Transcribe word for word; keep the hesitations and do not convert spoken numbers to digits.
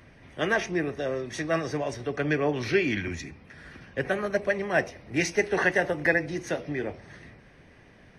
А наш мир это всегда назывался только миром лжи и иллюзий. Это надо понимать. Есть те, кто хотят отгородиться от мира.